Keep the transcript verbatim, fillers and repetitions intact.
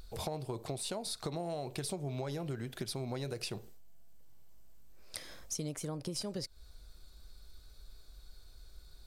prendre conscience, comment, quels sont vos moyens de lutte, quels sont vos moyens d'action ? C'est une excellente question parce que